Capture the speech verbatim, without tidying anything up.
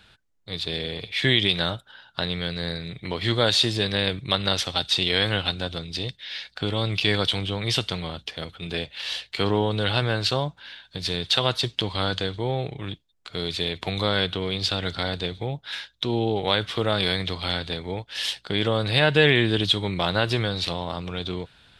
이제 휴일이나 아니면은 뭐 휴가 시즌에 만나서 같이 여행을 간다든지 그런 기회가 종종 있었던 것 같아요. 근데 결혼을 하면서 이제 처갓집도 가야 되고 우리 그 이제 본가에도 인사를 가야 되고 또 와이프랑 여행도 가야 되고 그 이런 해야 될 일들이 조금 많아지면서 아무래도